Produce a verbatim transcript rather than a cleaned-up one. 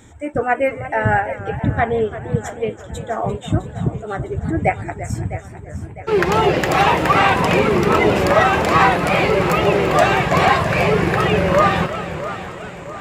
তাই তোমাদের একটুখানি মিছিলের কিছুটা অংশ তোমাদের একটু দেখাচ্ছি দেখাচ্ছি